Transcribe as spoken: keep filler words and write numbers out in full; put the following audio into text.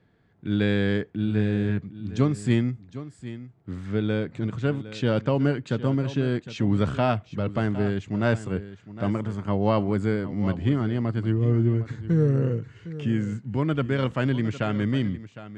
לג'ון סין, ואני חושב, כשאתה אומר שהוא זכה ב-אלפיים שמונה עשרה, אתה אומר לעצמך, וואו, איזה מדהים, אני אמרתי את זה, כי בואו נדבר על פיינלים משעממים.